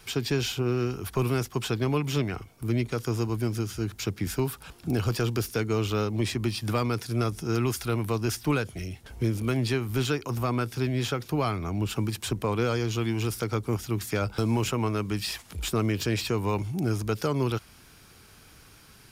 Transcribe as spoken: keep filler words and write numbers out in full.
przecież w porównaniu z poprzednią olbrzymia. Wynika to z obowiązujących przepisów, chociażby z tego, że musi być dwa metry nad lustrem wody stuletniej, więc będzie wyżej o dwa metry niż aktualna. Muszą być przypory, a jeżeli już jest taka konstrukcja, muszą one być przynajmniej częściowo z betonu.